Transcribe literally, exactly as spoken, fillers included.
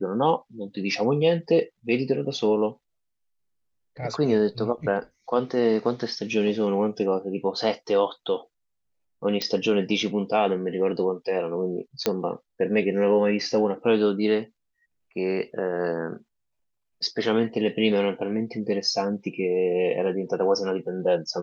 no, no, non ti diciamo niente, veditelo da solo. E quindi ho Caspita. detto, vabbè, quante, quante stagioni sono? Quante cose? Tipo sette, otto, ogni stagione dieci puntate, non mi ricordo quante erano, quindi insomma, per me che non avevo mai vista una, però devo dire che eh, specialmente le prime erano talmente interessanti che era diventata quasi una dipendenza.